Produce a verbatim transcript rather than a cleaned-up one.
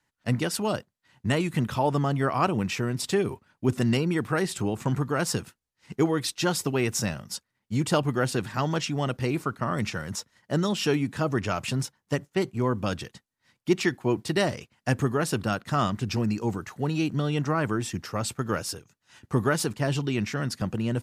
And guess what? Now you can call them on your auto insurance too with the Name Your Price tool from Progressive. It works just the way it sounds. You tell Progressive how much you want to pay for car insurance, and they'll show you coverage options that fit your budget. Get your quote today at Progressive dot com to join the over twenty-eight million drivers who trust Progressive. Progressive Casualty Insurance Company and